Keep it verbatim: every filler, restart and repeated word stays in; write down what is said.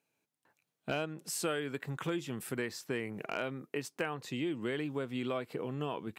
Um, so the conclusion for this thing, um, it's down to you really, whether you like it or not, because